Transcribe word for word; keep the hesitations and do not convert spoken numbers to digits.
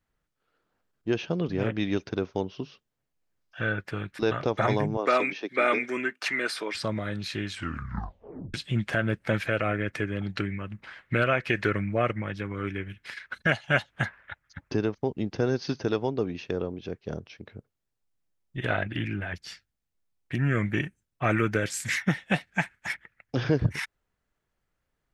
Yaşanır ya Evet, bir yıl telefonsuz. evet, evet. Ben, Laptop ben, falan bu- varsa bir ben, şekilde. ben bunu kime sorsam aynı şeyi söylüyor. İnternetten feragat edeni duymadım. Merak ediyorum, var mı acaba öyle bir? Telefon, internetsiz telefon da bir işe yaramayacak yani çünkü. Yani illaki. Bilmiyorum, bir alo dersin.